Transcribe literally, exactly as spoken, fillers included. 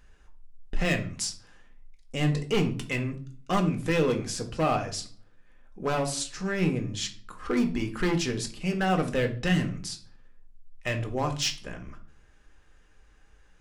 pens, and ink in unfailing supplies, while strange, creepy creatures came out of their dens and watched them.